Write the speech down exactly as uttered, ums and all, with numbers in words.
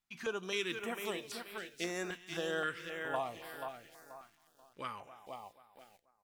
He could have made a difference in their life. Wow. Wow.